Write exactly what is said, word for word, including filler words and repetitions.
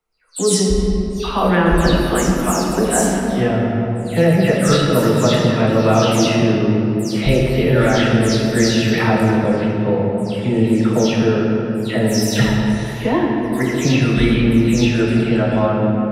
We'll just call around and find frogs with us. Yeah. And I think that personal reflection time allows you to take the interaction and experience you're having with other people, community, culture, and yeah. things you're reading, things you're picking up on.